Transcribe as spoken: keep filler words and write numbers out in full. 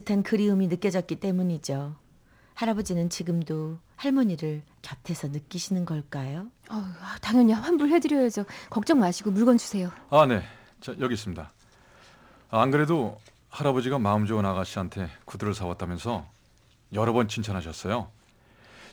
듯한 그리움이 느껴졌기 때문이죠. 할아버지는 지금도 할머니를 곁에서 느끼시는 걸까요? 어, 당연히 환불해드려야죠. 걱정 마시고 물건 주세요. 아, 네. 자, 여기 있습니다. 안 그래도 할아버지가 마음 좋은 아가씨한테 구두를 사왔다면서 여러 번 칭찬하셨어요.